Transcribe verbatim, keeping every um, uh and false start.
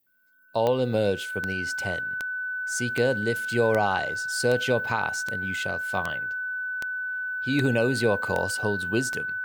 All emerged from these ten. Seeker, lift your eyes, search your past, and you shall find. He who knows your course holds wisdom,